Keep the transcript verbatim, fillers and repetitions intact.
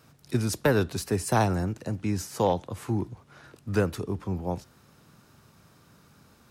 It is better to stay silent and be thought a fool than to open one.